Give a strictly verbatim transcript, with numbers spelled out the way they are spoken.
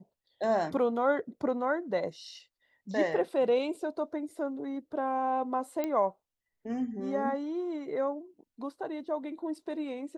Hã. Para o nor para o Nordeste. De Certo. preferência, eu tô pensando ir pra Maceió. E Uhum. aí eu gostaria de alguém com experiência